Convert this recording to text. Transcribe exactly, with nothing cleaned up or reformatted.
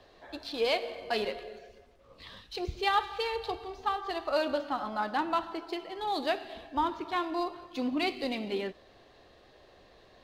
ikiye ayırabiliriz. Şimdi siyasi ve toplumsal tarafı ağır basan anlardan bahsedeceğiz. E ne olacak? Mantıken bu Cumhuriyet döneminde yazılmış